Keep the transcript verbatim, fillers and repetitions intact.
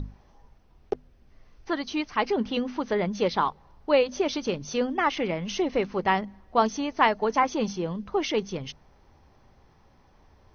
自治区财政厅负责人介绍，为切实减轻纳税人税费负担，广西在国家现行退税减